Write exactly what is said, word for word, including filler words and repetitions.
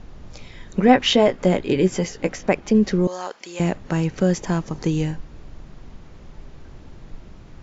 Grab shared that it is expecting to roll out the app by first half of the year.